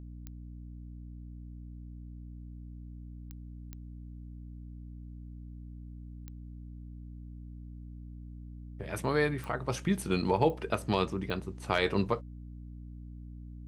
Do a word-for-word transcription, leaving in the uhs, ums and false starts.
Ja, erstmal wäre ja die Frage, was spielst du denn überhaupt erstmal so die ganze Zeit? Und wa